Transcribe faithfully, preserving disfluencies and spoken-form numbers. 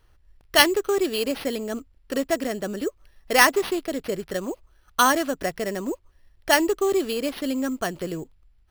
కందుకూరి వీరేశలింగం కృతగ్రంథములు రాజశేఖర చరిత్రము ఆరవ ప్రకరణము కందుకూరి వీరేశలింగం పంతులు